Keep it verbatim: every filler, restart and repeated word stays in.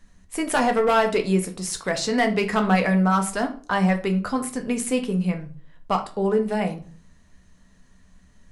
Since I have arrived at years of discretion and become my own master, I have been constantly seeking him, but all in vain.